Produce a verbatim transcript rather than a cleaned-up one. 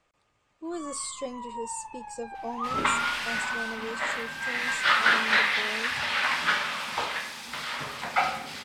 Who is the stranger who speaks of omens? Asked one of the chieftains, eyeing the boy.